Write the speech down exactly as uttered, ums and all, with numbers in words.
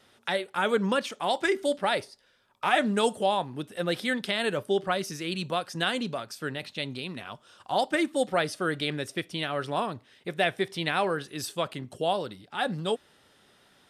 I, I would much, I'll pay full price. I have no qualm with, and like here in Canada, full price is eighty bucks, ninety bucks for a next gen game now. I'll pay full price for a game that's fifteen hours long if that fifteen hours is fucking quality. I have no